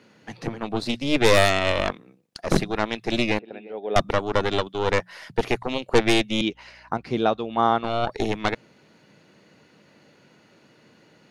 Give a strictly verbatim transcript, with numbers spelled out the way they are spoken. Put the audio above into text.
Meno positive è, è sicuramente lì che entra in gioco la bravura dell'autore, perché comunque vedi anche il lato umano e magari